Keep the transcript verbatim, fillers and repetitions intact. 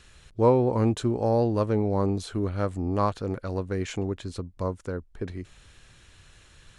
Woe unto all loving ones who have not an elevation which is above their pity.